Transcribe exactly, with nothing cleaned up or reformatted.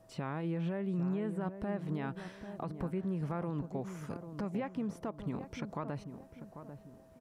jeżeli nie zapewnia odpowiednich warunków, to w jakim stopniu przekłada się